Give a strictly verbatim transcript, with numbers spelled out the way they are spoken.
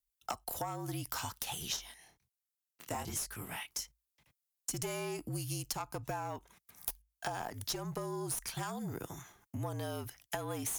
a quality Caucasian. That is correct. Today we talk about uh, Jumbo's Clown Room, one of L A's